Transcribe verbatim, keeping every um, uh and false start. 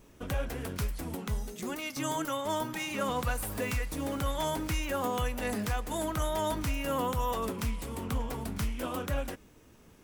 جونی جونم بیا بسته جونم بیای مهربونم بیای